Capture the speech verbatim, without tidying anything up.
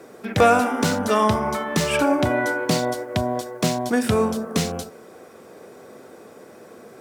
Pas grand chose, mais vous